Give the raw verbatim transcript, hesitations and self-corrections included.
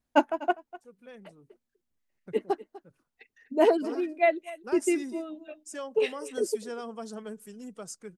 Se plaindre. Non, je rigole. Là, si, si on commence le sujet là, on va jamais finir parce que